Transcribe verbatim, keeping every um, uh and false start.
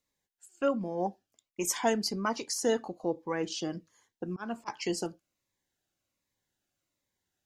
Fillmore is home to Magic Circle Corporation, the manufacturers of